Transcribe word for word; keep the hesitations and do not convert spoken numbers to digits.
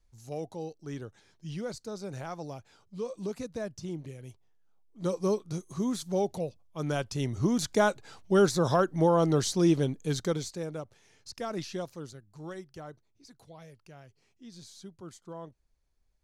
vocal leader. The U S doesn't have a lot. Look, look at that team, Danny. No, no, who's vocal on that team? Who's got, wears their heart more on their sleeve and is going to stand up? Scotty Scheffler's a great guy. He's a quiet guy. He's a super strong